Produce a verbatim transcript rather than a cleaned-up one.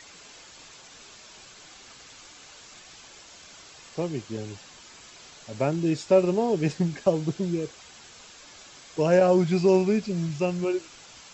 Tabii ki yani. Ya ben de isterdim ama benim kaldığım yer bayağı ucuz olduğu için insan böyle